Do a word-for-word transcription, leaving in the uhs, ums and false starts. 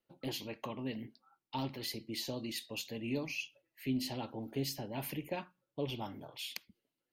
es recorden altres episodis posteriors fins a la conquesta d'Àfrica pels vàndals.